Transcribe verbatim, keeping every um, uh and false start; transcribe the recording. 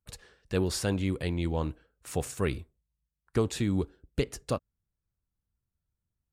they will send you a new one for free. Go to bit dot